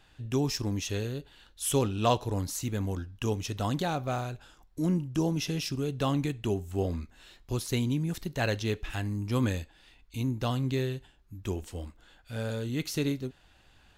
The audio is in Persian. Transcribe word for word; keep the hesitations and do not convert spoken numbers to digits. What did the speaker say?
دو شروع میشه، سل لا کرون سی بمول دو میشه دانگ اول، اون دو میشه شروع دانگ دوم. حسینی میفته درجه پنجم این دانگ دوم. یک سری